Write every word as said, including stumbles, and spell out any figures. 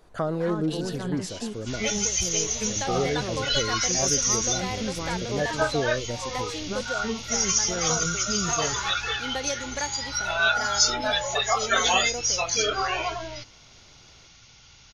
Conway loses his recess for a month, and Bailey has a page added to his laptop for the next four recitations. In balia di un braccio di ferro tra Viminale e l'Unione Europea.